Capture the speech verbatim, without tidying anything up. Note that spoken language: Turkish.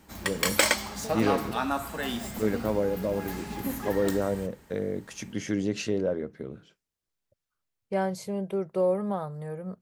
Böyle, böyle kavaya dalga geçip kavayla hani e, küçük düşürecek şeyler yapıyorlar. Yani şimdi dur doğru mu anlıyorum?